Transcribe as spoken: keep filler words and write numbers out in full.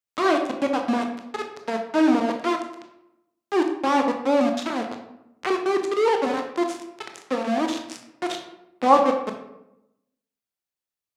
I to give up my comfort home on the house, and buy the born child, and go to live in that good spectral, mushy, squishy, dogged